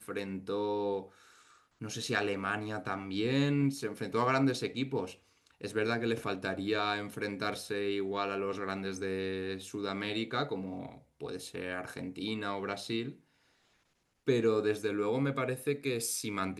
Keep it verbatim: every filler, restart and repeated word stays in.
enfrentó, no sé si a Alemania también, se enfrentó a grandes equipos. Es verdad que le faltaría enfrentarse igual a los grandes de Sudamérica, como puede ser Argentina o Brasil, pero desde luego me parece que si mantiene